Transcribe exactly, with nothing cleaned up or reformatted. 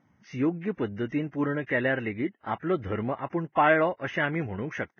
योग्य पद्दतीन पूर्ण केल्यार लेगीत आपलो धर्म आपूण पाळ्ळो अशें आमी म्हणूंक शकतात.